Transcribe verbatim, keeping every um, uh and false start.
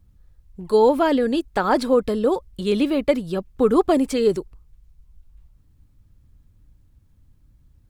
గోవాలోని తాజ్ హోటల్లో ఎలివేటర్ ఎప్పుడూ పనిచేయదు.